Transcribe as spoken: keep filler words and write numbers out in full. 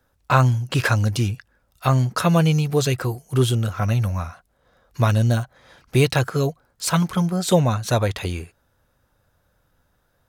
आं गिखाङो दि आं खामानिनि बजायखौ रुजुननो हानाय नङा, मानोना बे थाखोआव सानफ्रोमबो जमा जाबाय थायो।